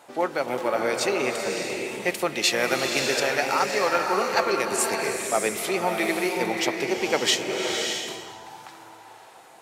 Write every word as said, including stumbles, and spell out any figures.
Port ব্যবহার করা হয়েছে এই হেডফোনটি। হেডফোনটি সেরা দামে কিনতে চাইলে আজই অর্ডার করুন অ্যাপল গ্যাজেটস থেকে। পাবেন ফ্রি হোম ডেলিভারি এবং সব থেকে পিক আপের সুবিধা।